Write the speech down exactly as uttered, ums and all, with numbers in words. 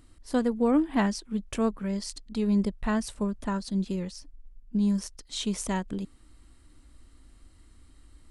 So the world has retrogressed during the past four thousand years, mused she sadly.